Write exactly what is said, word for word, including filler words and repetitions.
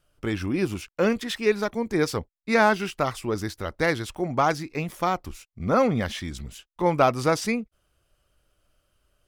prejuízos antes que eles aconteçam e a ajustar suas estratégias com base em fatos, não em achismos. Com dados assim,